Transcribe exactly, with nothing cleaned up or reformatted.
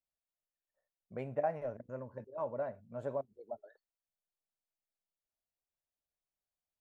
veinte años que no sale un G T A o por ahí. No sé cuánto, cuánto es.